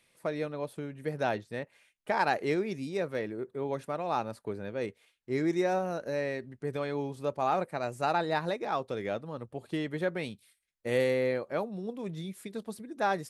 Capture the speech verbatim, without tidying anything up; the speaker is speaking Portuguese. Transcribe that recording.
faria um negócio de verdade, né? Cara, eu iria, velho. Eu, eu gosto de marolar nas coisas, né, velho? Eu iria, é, me perdão aí o uso da palavra, cara, zaralhar legal, tá ligado, mano? Porque, veja bem, é, é um mundo de infinitas possibilidades,